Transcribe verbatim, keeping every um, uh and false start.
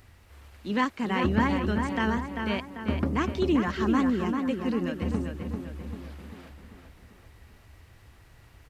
岩から岩へと伝わってナキリの浜にやってくるのです。